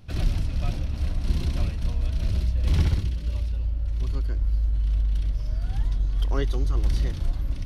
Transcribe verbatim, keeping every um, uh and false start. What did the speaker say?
我睇佢，我哋總站落車。